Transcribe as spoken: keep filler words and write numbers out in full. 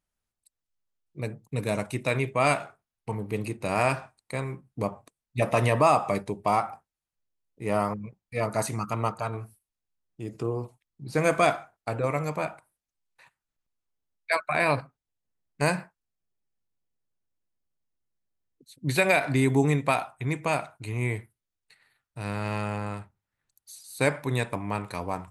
neg- negara kita nih Pak, pemimpin kita kan bap jatahnya Bapak itu Pak, yang yang kasih makan-makan itu. Bisa nggak Pak? Ada orang nggak Pak? L, Pak L. Hah? Bisa nggak dihubungin Pak? Ini Pak, gini. eh saya punya teman kawan